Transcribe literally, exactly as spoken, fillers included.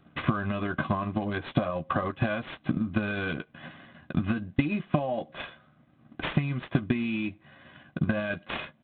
for another convoy-style protest, the the default seems to be that